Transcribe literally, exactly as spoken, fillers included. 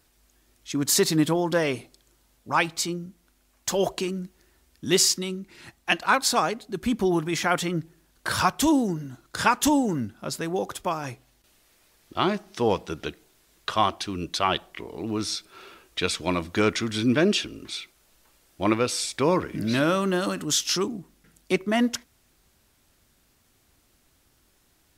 She would sit in it all day, writing, talking, listening, and outside the people would be shouting, "Cartoon! Cartoon!" as they walked by. I thought that the cartoon title was just one of Gertrude's inventions, one of her stories. No, no, it was true. It meant